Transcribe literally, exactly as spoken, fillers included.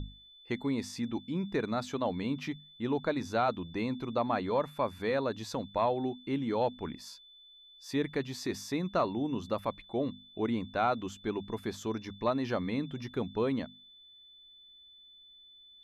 reconhecido internacionalmente e localizado dentro da maior favela de São Paulo, Heliópolis. Cerca de sessenta alunos da Fapcom, orientados pelo professor de planejamento de campanha